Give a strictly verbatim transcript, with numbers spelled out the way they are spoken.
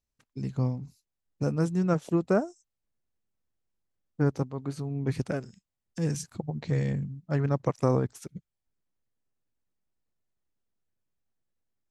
Licón. O sea, no es ni una fruta, pero tampoco es un vegetal. Es como que hay un apartado extra.